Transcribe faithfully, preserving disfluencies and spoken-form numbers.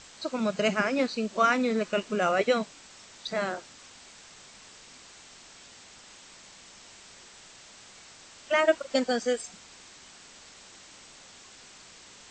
eso como tres años, cinco años le calculaba yo. O sea, claro, porque entonces